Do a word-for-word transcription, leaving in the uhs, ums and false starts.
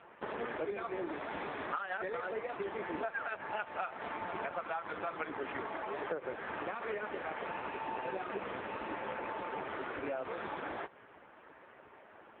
हाँ यार, ऐसा प्यार मिलता है, बड़ी खुशी होती है। यहाँ पे यहाँ पे